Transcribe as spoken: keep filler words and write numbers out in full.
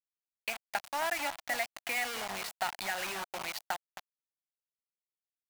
että harjoittele kellumista ja liukumista